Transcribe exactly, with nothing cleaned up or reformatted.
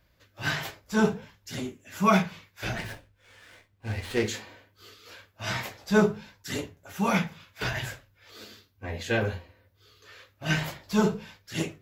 One, two, three, four, five. ninety-six. One, two, three, four, five. ninety-seven. One, two, three,